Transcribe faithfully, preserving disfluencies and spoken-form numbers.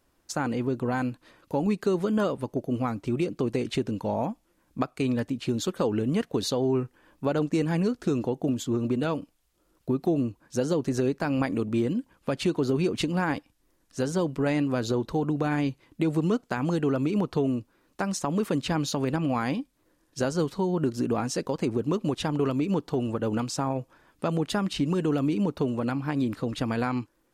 Sản Evergrande có nguy cơ vỡ nợ và cuộc khủng hoảng thiếu điện tồi tệ chưa từng có. Bắc Kinh là thị trường xuất khẩu lớn nhất của Seoul và đồng tiền hai nước thường có cùng xu hướng biến động. Cuối cùng, giá dầu thế giới tăng mạnh đột biến và chưa có dấu hiệu chững lại. Giá dầu Brent và dầu thô Dubai đều vượt mức tám mươi đô la Mỹ một thùng, tăng sáu mươi phần trăm so với năm ngoái. Giá dầu thô được dự đoán sẽ có thể vượt mức một trăm đô la Mỹ một thùng vào đầu năm sau và một trăm chín mươi đô la Mỹ một thùng vào năm hai nghìn không trăm hai mươi lăm.